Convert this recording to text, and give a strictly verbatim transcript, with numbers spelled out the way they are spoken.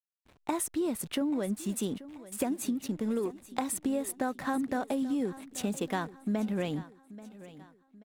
S B S 中文集锦，详情请登录 s b s dot com dot a u 前斜杠 mentoring。